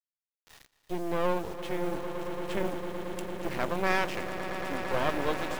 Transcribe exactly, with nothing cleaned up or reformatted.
to know, to, to, to have a magic, to God was